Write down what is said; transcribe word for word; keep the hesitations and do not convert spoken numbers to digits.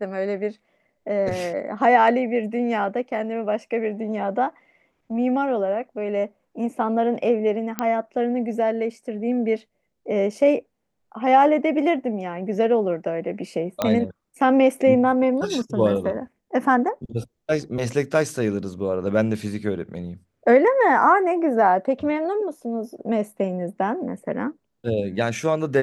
gittim. Öyle bir e, hayali bir dünyada, kendimi başka bir dünyada mimar olarak böyle insanların evlerini, hayatlarını güzelleştirdiğim bir e, şey hayal edebilirdim yani. Güzel olurdu öyle bir şey. Senin Aynen. sen mesleğinden memnun Taş musun bu arada. mesela? Efendim? Meslektaş, meslektaş sayılırız bu arada. Ben de fizik öğretmeniyim. Öyle mi? Aa ne güzel. Peki memnun musunuz mesleğinizden mesela? Ee, yani şu anda